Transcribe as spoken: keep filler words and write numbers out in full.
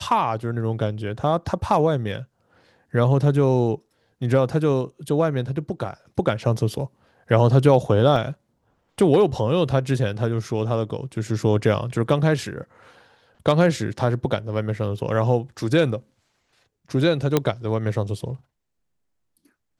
怕，就是那种感觉，他他怕外面，然后他就你知道，他就就外面他就不敢不敢上厕所，然后他就要回来。就我有朋友，他之前他就说他的狗就是说这样，就是刚开始刚开始他是不敢在外面上厕所，然后逐渐的逐渐他就敢在外面上厕所了。